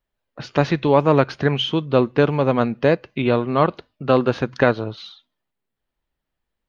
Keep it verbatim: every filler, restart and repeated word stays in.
Està situada a l'extrem sud del terme de Mentet i al nord del de Setcases.